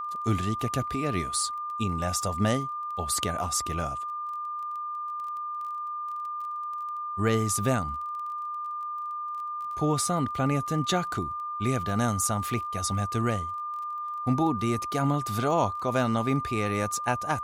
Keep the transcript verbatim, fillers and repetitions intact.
Ulrika Caperius, inläst av mig, Oskar Askelöv. Rays vän. På sandplaneten Jakku levde en ensam flicka som hette Ray. Hon bodde i ett gammalt vrak av en av imperiets At-At